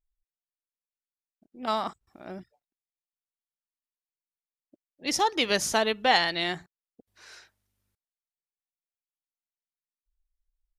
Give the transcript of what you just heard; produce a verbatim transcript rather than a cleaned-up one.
No, eh, i soldi per stare bene.